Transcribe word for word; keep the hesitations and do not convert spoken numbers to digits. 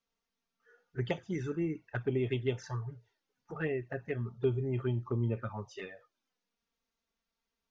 Le quartier isolé appelé Rivière Saint-Louis pourrait à terme devenir une commune à part entière.